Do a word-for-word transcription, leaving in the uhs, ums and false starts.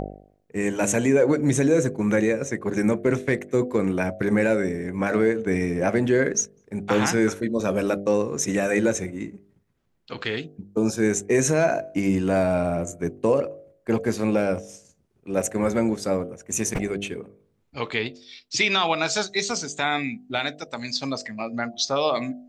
Eh, la salida, güey, mi salida de secundaria se coordinó perfecto con la primera de Marvel, de Avengers. Ajá, Entonces fuimos a verla todos y ya de ahí la seguí. ok. Entonces, esa y las de Thor, creo que son las, las que más me han gustado, las que sí he seguido chido. Ok. Sí, no, bueno, esas, esas están, la neta, también son las que más me han gustado.